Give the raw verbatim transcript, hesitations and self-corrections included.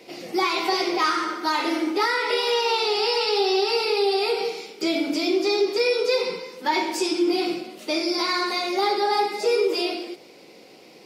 వచ్చింది పిల్ల మెల్లగా వచ్చింది